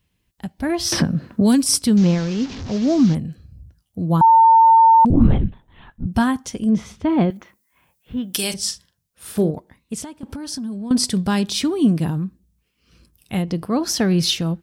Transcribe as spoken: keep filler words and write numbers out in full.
A person wants to marry a woman, one woman, but instead he gets four. It's like a person who wants to buy chewing gum at the grocery shop